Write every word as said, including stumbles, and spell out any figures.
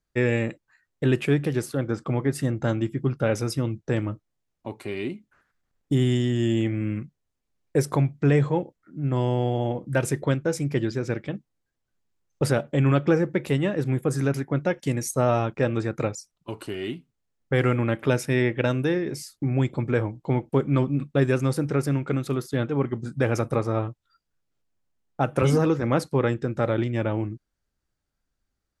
eh, el hecho de que haya estudiantes como que sientan dificultades hacia un tema Ok, y mm, es complejo no darse cuenta sin que ellos se acerquen. O sea, en una clase pequeña es muy fácil darse cuenta quién está quedándose atrás, ok, pero en una clase grande es muy complejo. Como pu- no, no- la idea es no centrarse nunca en un solo estudiante porque pues, dejas atrás a, atrasas y, a los demás por intentar alinear a uno.